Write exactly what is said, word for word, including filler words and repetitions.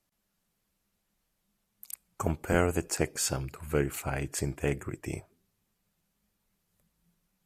Compare the checksum to verify its integrity.